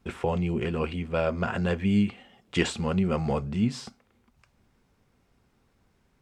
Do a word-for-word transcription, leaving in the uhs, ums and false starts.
فانی و الهی و معنوی، جسمانی و مادی است.